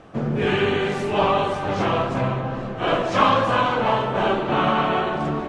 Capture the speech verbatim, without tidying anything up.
This was the charter, the charter of the land.